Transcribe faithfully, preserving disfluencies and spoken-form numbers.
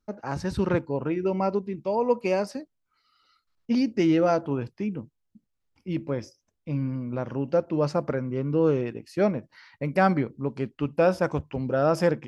hace su recorrido matutino, todo lo que hace y te lleva a tu destino. Y pues en la ruta tú vas aprendiendo de lecciones. En cambio, lo que tú estás acostumbrado a hacer,